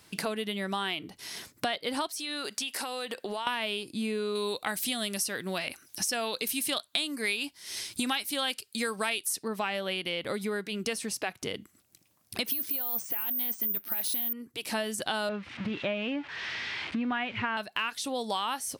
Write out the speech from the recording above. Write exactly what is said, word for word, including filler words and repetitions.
coded in your mind, but it helps you decode why you are feeling a certain way. So if you feel angry, you might feel like your rights were violated or you were being disrespected. If you feel sadness and depression because of the A, you might have actual loss